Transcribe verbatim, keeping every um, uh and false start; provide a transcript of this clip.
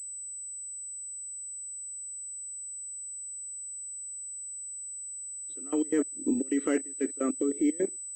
So now we have modified this example here.